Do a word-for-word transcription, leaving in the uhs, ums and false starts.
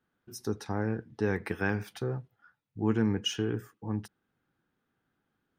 Der geschützte Teil der Gräfte wurde mit Schilf und